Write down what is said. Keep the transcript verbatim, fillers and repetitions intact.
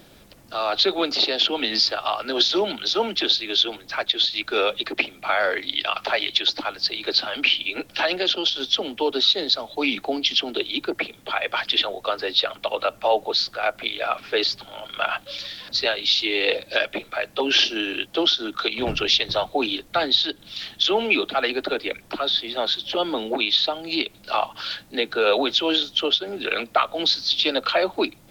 啊，这个问题先说明一下啊，那个 Zoom Zoom 就是一个 Zoom， 它就是一个一个品牌而已啊，它也就是它的这一个产品，它应该说是众多的线上会议工具中的一个品牌吧。就像我刚才讲到的，包括 Skype 啊、FaceTime 啊这样一些呃品牌都是都是可以用作线上会议，但是 Zoom 有它的一个特点，它实际上是专门为商业啊那个为做做生意的人、大公司之间的开会。